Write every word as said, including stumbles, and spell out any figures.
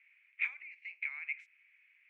How do you think God... Ex-